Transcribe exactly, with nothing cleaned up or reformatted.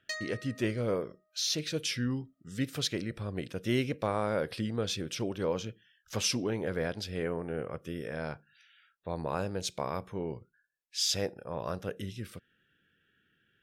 Ja, de dækker seksogtyve vidt forskellige parametre. Det er ikke bare klima og C O to, det er også forsuring af verdenshavene, og det er, hvor meget man sparer på sand og andre ikke for